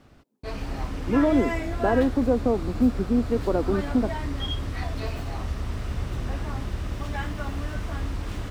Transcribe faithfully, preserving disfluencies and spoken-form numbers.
물론 나를 속여서 무슨 득이 있을 거라고는 생각.